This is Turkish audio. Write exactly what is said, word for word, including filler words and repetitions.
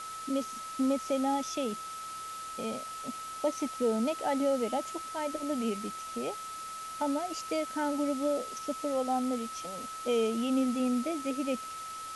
Mes- mesela şey e, basit bir örnek aloe vera çok faydalı bir bitki. Ama işte kan grubu sıfır olanlar için e, yenildiğinde zehir etkisi